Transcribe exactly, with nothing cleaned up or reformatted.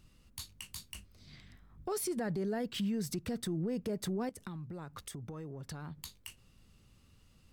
Osita dey like use the kettle wey get white and black to boil water.